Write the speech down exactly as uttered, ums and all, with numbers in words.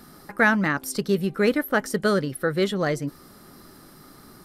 background maps to give you greater flexibility for visualizing.